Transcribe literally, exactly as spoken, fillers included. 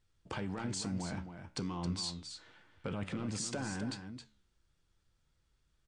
pay ransomware demands, but I can understand